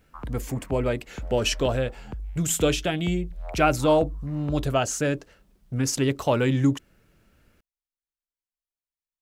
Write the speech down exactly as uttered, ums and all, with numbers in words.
به فوتبال و یک باشگاه دوست داشتنی، جذاب، متوسط، مثل یک کالای لوکس